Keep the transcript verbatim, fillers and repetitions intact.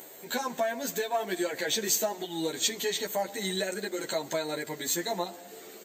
Kampanyamız devam ediyor arkadaşlar İstanbullular için. Keşke farklı illerde de böyle kampanyalar yapabilsek ama